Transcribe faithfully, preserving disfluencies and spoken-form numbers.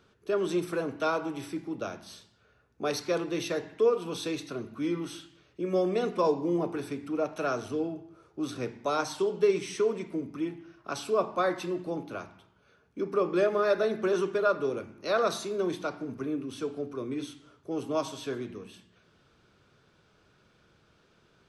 temos enfrentado dificuldades, mas quero deixar todos vocês tranquilos. Em momento algum a Prefeitura atrasou os repasses ou deixou de cumprir a sua parte no contrato. E o problema é da empresa operadora. Ela sim não está cumprindo o seu compromisso com os nossos servidores.